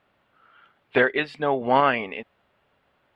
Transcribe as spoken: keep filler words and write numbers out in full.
There is no wine in